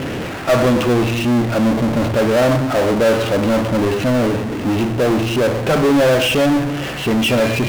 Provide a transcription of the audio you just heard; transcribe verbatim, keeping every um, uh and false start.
Abonne-toi aussi à mon compte Instagram, arobase Fabien Point Dessin, et n'hésite pas aussi à t'abonner à la chaîne. C'est une chaîne assez